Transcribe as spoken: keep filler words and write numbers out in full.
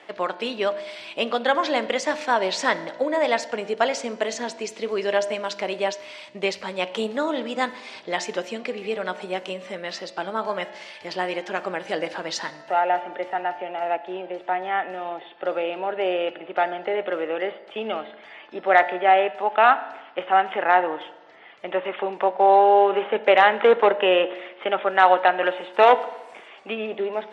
Portillo, encontramos la empresa Fabesan, una de las principales empresas distribuidoras de mascarillas de España, que no olvidan la situación que vivieron hace ya quince meses. Paloma Gómez es la directora comercial de Fabesan. Todas las empresas nacionales de aquí de España nos proveemos de, principalmente de proveedores chinos, y por aquella época estaban cerrados. Entonces fue un poco desesperante porque se nos fueron agotando los stocks y tuvimos